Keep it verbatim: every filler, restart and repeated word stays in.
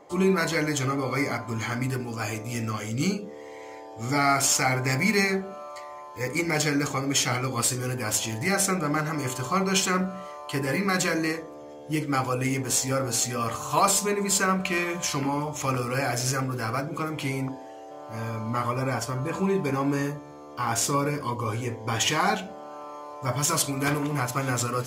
مسئول این مجله جناب آقای عبدالحمید موحدی ناینی و سردبیر این مجله خانم شهلا قاسمیان دستجردی هستند و من هم افتخار داشتم که در این مجله یک مقاله بسیار بسیار خاص بنویسم که شما فالوورهای عزیزم رو دعوت میکنم که این مقاله رو حتما بخونید به نام اثار آگاهی بشر و پس از خوندن اون حتما نظرات